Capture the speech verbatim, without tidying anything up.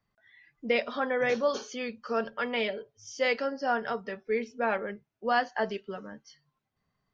The Honourable Sir Con O'Neill, second son of the first Baron, was a diplomat.